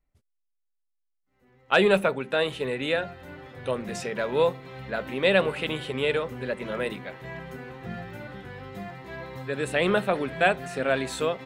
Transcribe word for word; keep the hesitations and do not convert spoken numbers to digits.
Hay una facultad de ingeniería donde se graduó la primera mujer ingeniero de Latinoamérica. Desde esa misma facultad se realizó